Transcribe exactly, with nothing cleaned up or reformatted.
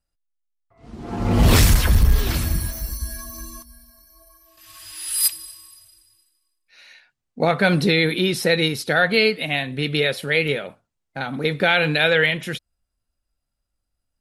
Welcome to ECETI Stargate and B B S Radio. Um, we've got another interesting